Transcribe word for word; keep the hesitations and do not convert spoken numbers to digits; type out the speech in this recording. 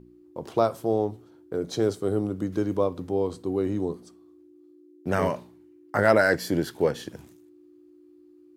a platform and a chance for him to be Diddy Bob Du Bois the way he wants. Now, I gotta ask you this question.